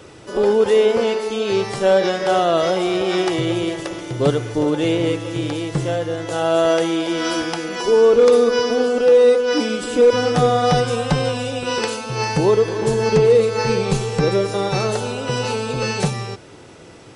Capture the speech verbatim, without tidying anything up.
पूरे की शरणाई, गुरपुरे की शरणाई, गुरपुरे की शरणाई, गुरपुरे की शरणाई।